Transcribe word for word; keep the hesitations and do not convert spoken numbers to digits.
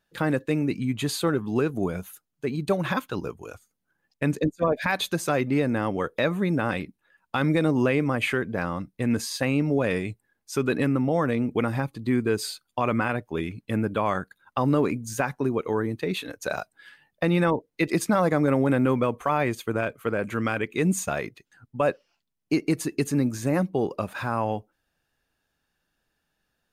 kind of thing that you just sort of live with, that you don't have to live with. And, and so I've hatched this idea now where every night I'm going to lay my shirt down in the same way so that in the morning, when I have to do this automatically in the dark, I'll know exactly what orientation it's at. And, you know, it, it's not like I'm going to win a Nobel Prize for that, for that dramatic insight, but it, it's, it's an example of how